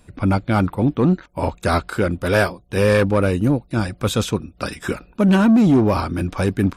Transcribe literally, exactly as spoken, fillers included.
พนักงานของตนออกจากเขื่อนไปแล้วแต่บ่ได้โยกย้ายประชาชนไต่เขื่อนปัญหามีอยู่ว่าแม่นไผเป็น